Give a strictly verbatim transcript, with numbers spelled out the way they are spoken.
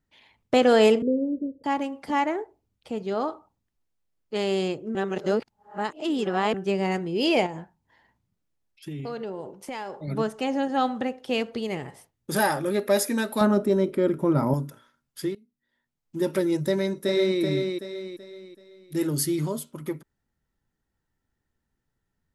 Pero él me dijo cara en cara que yo eh, me amargó y no va a llegar a mi vida. ¿O Sí. no? O sea, Claro. vos que sos hombre, ¿qué opinas? O sea, lo que pasa es que una cosa no tiene que ver con la otra, ¿sí? Independientemente de los hijos, porque